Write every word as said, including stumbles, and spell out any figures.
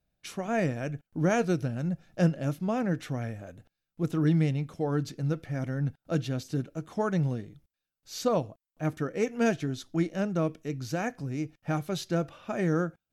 triad rather than an F minor triad, with the remaining chords in the pattern adjusted accordingly. So, after eight measures, we end up exactly half a step higher